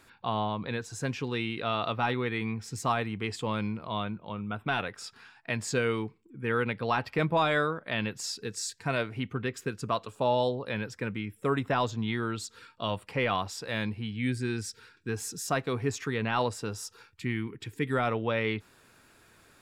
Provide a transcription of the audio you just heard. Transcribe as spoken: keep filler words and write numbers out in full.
Um, and it's essentially uh, evaluating society based on on on mathematics. And so they're in a galactic empire, and it's it's kind of he predicts that it's about to fall, and it's going to be thirty thousand years of chaos. And he uses this psychohistory analysis to to figure out a way